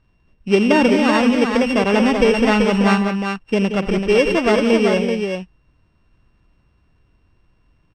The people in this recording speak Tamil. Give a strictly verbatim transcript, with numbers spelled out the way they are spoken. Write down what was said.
எல்லாருமே ஆங்கிலத்துல சரளமா பேசுறாங்கம்மா, எனக்கு அப்படி பேச வரலையே.